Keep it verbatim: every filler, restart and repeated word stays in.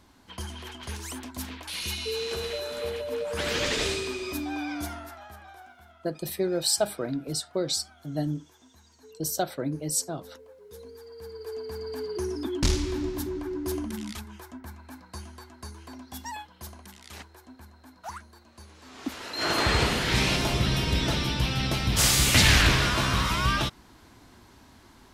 That the fear of suffering is worse than the suffering itself.